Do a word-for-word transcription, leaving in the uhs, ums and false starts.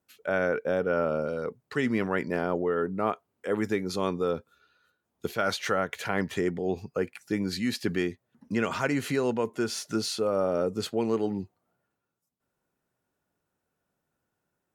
at at a premium right now, where not everything is on the the fast track timetable like things used to be. You know, how do you feel about this this uh, this one little